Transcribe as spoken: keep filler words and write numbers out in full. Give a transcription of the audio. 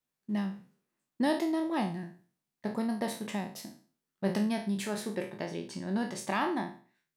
Да. Но это нормально. Такое иногда случается. В этом нет ничего супер подозрительного. Но это странно.